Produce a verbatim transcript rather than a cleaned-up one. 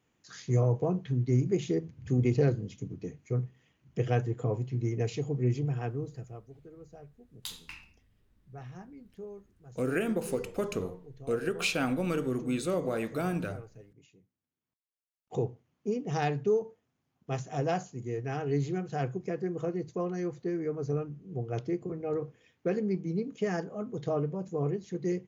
خیابان توده‌ای بشه، توده‌ای‌تر از اونچه که بوده، چون به قدر کافی توده‌ای نشه خب رژیم هنوز تفوق داره و سرکوب میکنه. و همینطور orurembo fotopoto oruri kushangwa muri burugwizo bwa Uganda. خب این هر دو مسئله است دیگه، نه رژیم هم سرکوب کرده میخواد اتفاق نیفته یا مثلا منقطع کنه اینا رو، ولی میبینیم که الان مطالبات وارد شده